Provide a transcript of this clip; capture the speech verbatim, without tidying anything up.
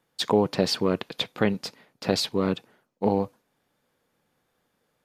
score test word to print test word or